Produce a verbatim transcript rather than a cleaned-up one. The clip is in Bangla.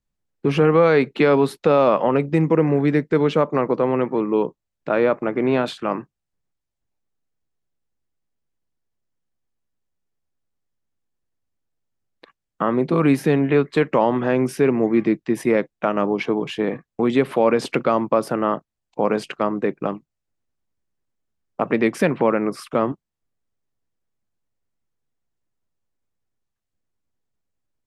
তুষার ভাই, কি অবস্থা? অনেকদিন পরে মুভি দেখতে বসে আপনার কথা মনে পড়লো, তাই আপনাকে নিয়ে আসলাম। আমি তো রিসেন্টলি হচ্ছে টম হ্যাঙ্কস এর মুভি দেখতেছি একটানা বসে বসে। ওই যে ফরেস্ট গাম্প আছে না, ফরেস্ট গাম্প দেখলাম। আপনি দেখছেন ফরেস্ট গাম্প?